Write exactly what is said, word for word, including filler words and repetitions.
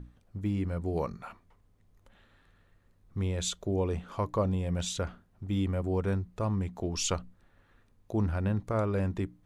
viime vuonna. Mies kuoli Hakaniemessä viime vuoden tammikuussa, kun hänen päälleen tippui